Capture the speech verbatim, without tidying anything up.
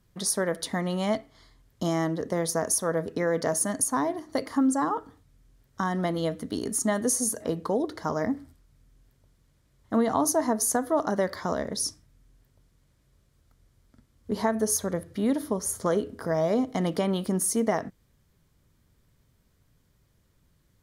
just sort of turning it, and there's that sort of iridescent side that comes out on many of the beads. Now this is a gold color, and we also have several other colors. We have this sort of beautiful slate gray, and again you can see that